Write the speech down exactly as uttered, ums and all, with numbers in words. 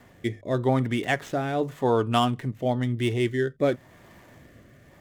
are going to be exiled for non-conforming behavior, but